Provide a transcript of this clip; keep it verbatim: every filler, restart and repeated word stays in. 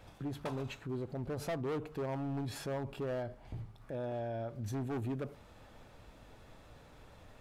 principalmente que usa compensador, que tem uma munição que é, é desenvolvida